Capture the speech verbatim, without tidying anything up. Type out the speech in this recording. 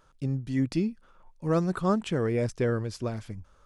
In beauty, or on the contrary?" asked Aramis, laughing.